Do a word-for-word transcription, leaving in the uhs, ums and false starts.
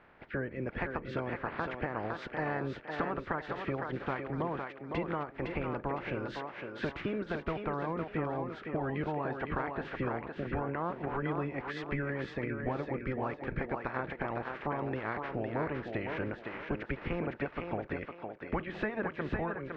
in the pickup zone for hatch panels, and some of the practice fields, in fact most, did not contain the brushes. So teams that built their own fields or utilized a practice field were not really experiencing what it would be like to pick up the hatch panels from the actual loading station, which became a difficulty. Would you say that it's important